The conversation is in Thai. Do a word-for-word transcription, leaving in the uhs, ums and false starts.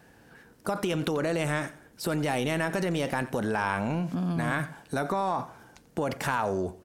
ก็เตรียมตัวได้เลยฮะส่วนใหญ่เนี่ยนะก็จะมีอาการปวดหลังนะแล้วก็ปวดเข่า